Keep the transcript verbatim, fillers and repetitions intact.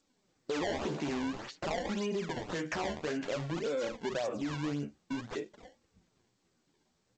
Velocity calculated the circumference of the Earth without using Egypt.